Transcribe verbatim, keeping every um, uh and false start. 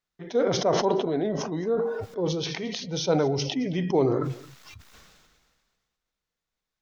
Aquesta secta està fortament influïda pels escrits de Sant Agustí d'Hipona.